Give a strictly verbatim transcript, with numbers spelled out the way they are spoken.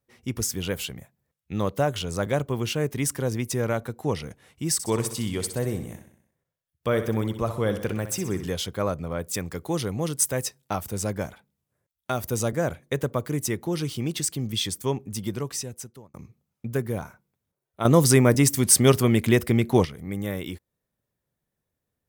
и посвежевшими. Но также загар повышает риск развития рака кожи и скорости ее старения. Поэтому неплохой альтернативой для шоколадного оттенка кожи может стать автозагар. Автозагар – это покрытие кожи химическим веществом дигидроксиацетоном, ди гэ а. Оно взаимодействует с мертвыми клетками кожи, меняя их